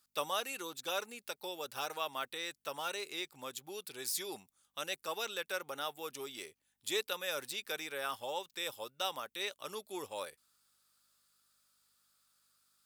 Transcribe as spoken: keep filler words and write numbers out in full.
તમારી રોજગારની તકો વધારવા માટે તમારે એક મજબૂત રિઝ્યુમ અને કવર લેટર બનાવવો જોઈએ જે તમે અરજી કરી રહ્યા હોવ તે હોદ્દા માટે અનુકૂળ હોય.